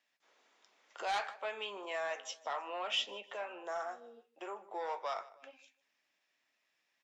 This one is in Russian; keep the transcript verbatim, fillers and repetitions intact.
Как поменять помощника на другого?